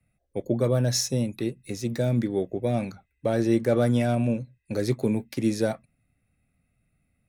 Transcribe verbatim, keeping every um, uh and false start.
okugabana ssente ezigambibwa okuba nga baazeegabanyaamu nga zikunukkiriza